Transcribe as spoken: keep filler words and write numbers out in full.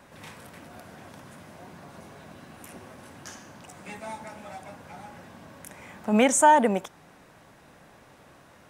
Pemirsa, demikian.